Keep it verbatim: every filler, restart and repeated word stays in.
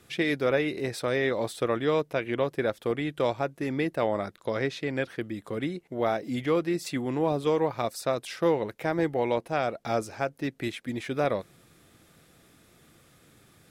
اداره احصایه استرالیا تغییرات رفتاری تا حدی می تواند کاهش نرخ بیکاری و ایجاد سی و نه هزار و هفتصد شغل کم بالاتر از حد پیش بینی شده را